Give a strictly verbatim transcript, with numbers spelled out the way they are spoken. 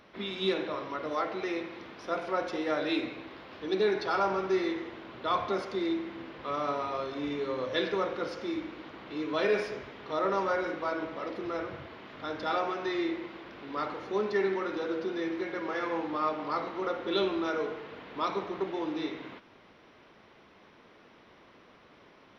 PE అంటాం అన్నమాట. వాటిని సరఫరా చేయాలి. ఎందుకంటే చాలామంది డాక్టర్స్కి ఈ హెల్త్ వర్కర్స్కి ఈ వైరస్ కరోనా వైరస్ బారిన పడుతున్నారు. కానీ చాలామంది మాకు ఫోన్ చేయడం కూడా జరుగుతుంది. ఎందుకంటే మేము మా మాకు కూడా పిల్లలు ఉన్నారు, మాకు కుటుంబం ఉంది.